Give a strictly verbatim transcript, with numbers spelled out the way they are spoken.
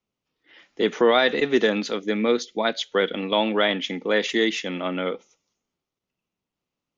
They provide evidence of the most widespread and long-ranging glaciation on Earth.